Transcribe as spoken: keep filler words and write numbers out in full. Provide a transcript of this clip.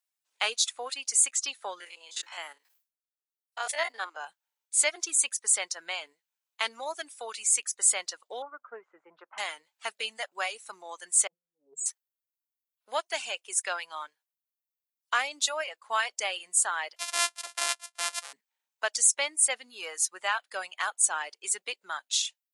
aged forty to sixty-four living in Japan. Of that number, seventy-six percent are men, and more than forty-six percent of all recluses in Japan have been that way for more than seven years. What the heck is going on? I enjoy a quiet day inside, but to spend seven years without going outside is a bit much.